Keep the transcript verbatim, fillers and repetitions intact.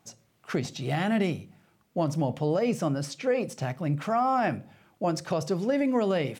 Christianity wants more police on the streets tackling crime, wants cost of living relief,